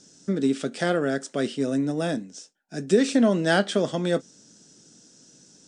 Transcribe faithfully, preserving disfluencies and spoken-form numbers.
remedy for cataracts by healing the lens. Additional natural homeopathic